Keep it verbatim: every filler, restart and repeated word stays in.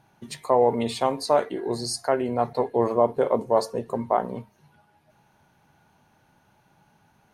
bić koło miesiąca i uzyskali na to urlopy od własnej kompanii.